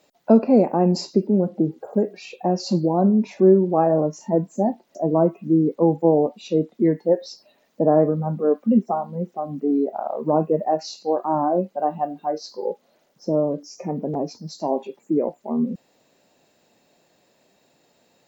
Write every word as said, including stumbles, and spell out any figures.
Okay, I'm speaking with the Klipsch S one True Wireless headset. I like the oval-shaped ear tips that I remember pretty fondly from the uh, rugged S four i that I had in high school. So it's kind of a nice nostalgic feel for me.